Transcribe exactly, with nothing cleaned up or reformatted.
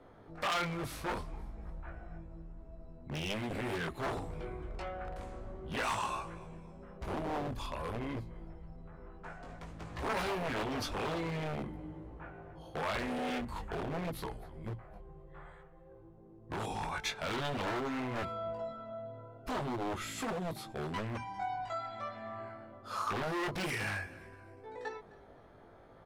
丹凤，明月宫，亚孤蓬，关荣从，怀孔总，若乘龙，不书从，何变